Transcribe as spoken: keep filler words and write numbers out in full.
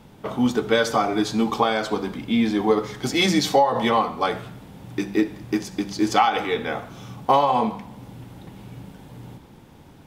Who's the best out of this new class, whether it be Easy or whatever, because Easy's far beyond, like, it, it it's it's it's out of here now. Um,